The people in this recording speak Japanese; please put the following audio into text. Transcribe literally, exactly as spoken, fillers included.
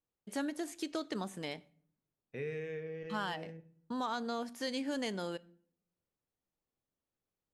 めちゃめちゃ透き通ってますね。はい。えもうあの、普通に船の上